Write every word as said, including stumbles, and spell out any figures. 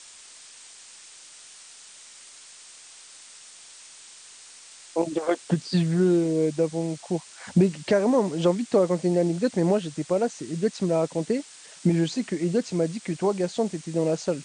On dirait le petit jeu euh, d'avant mon cours. Mais carrément, j'ai envie de te raconter une anecdote, mais moi, j'étais pas là. C'est Elliot qui me l'a raconté. Mais je sais que Elliot, il m'a dit que toi, Gaston, t'étais dans la salle.